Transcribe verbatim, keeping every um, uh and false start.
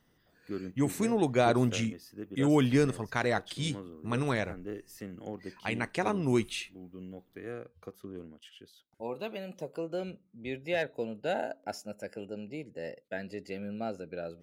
E eu fui num lugar onde eu olhando, falando, cara, é aqui, mas não era. Aí naquela noite... Orada benim takıldığım bir diğer konu da aslında takıldığım değil de bence Cem Yılmaz da biraz